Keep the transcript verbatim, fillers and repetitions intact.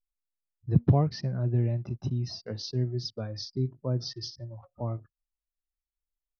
The parks and other entities are serviced by a statewide system of parks.